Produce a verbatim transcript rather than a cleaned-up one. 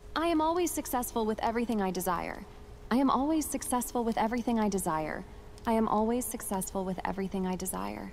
I am always successful with everything I desire. I am always successful with everything I desire. I am always successful with everything I desire.